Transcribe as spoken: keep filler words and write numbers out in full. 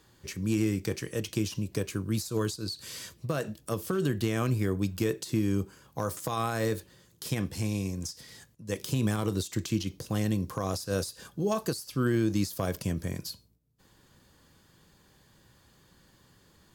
your media, you got your education, you got your resources. But uh, further down here, we get to our five campaigns that came out of the strategic planning process. Walk us through these five campaigns.